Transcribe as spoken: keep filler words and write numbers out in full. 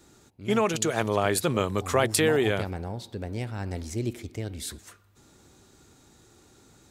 in order to analyze the murmur criteria.